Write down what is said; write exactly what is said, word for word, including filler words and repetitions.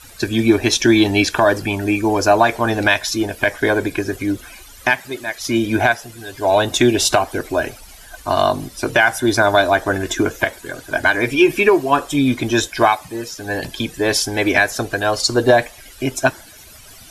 of Yu-Gi-Oh! History and these cards being legal is I like running the Maxx C and Effect Failure because if you activate Maxx C, you have something to draw into to stop their play. Um, so that's the reason I like running the two Effect Failure for that matter. If you, if you don't want to, you can just drop this and then keep this and maybe add something else to the deck. It's up